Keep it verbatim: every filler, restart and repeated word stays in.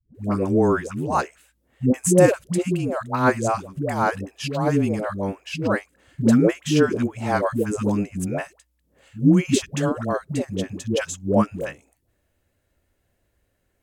from the worries of life. Instead of taking our eyes off of God and striving in our own strength to make sure that we have our physical needs met, we should turn our attention to just one thing: